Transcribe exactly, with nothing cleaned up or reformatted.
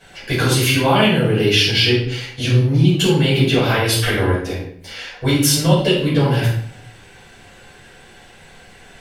Because if you are in a relationship, you need to make it your highest priority. It's not that we don't have